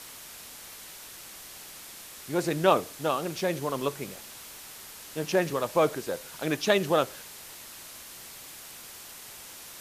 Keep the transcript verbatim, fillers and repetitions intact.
You got to say, no, no, I'm going to change what I'm looking at. I'm going to change what I focus at. I'm going to change what I'm...